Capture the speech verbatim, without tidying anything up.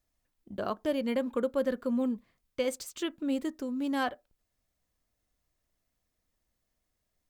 Doctor என்னிடம் கொடுப்பதற்கு முன் டெஸ்ட் ஸ்டிரிப் மீது தும்மினார்.